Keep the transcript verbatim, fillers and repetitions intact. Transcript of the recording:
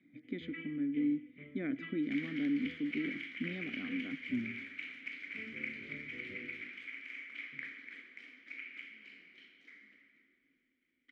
så kommer vi göra ett schema där ni får gå med varandra. Mm.